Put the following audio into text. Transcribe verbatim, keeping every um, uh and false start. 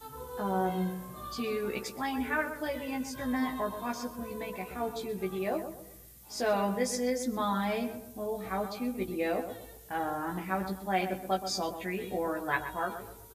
um, to explain how to play the instrument or possibly make a how-to video. So this is my little how-to video uh, on how to play the plucked psaltery or lap harp.